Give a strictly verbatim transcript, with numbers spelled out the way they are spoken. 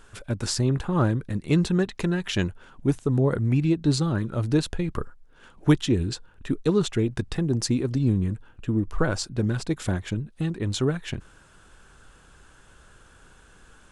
At the same time, an intimate connection with the more immediate design of this paper, which is to illustrate the tendency of the Union to repress domestic faction and insurrection.